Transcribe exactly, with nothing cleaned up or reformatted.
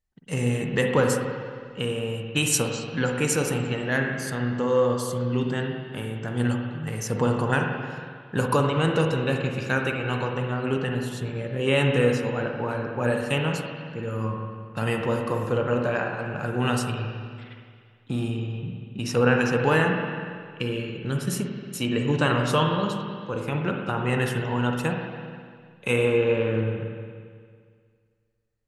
Eh, después, eh, quesos. Los quesos en general son todos sin gluten, eh, también los, eh, se pueden comer. Los condimentos tendrás que fijarte que no contengan gluten en sus ingredientes o, al- o al- o alergenos, pero también puedes comprarte a- a- algunos y, y, y seguramente se puedan. Eh, no sé si, si les gustan los hongos, por ejemplo, también es una buena opción. Eh,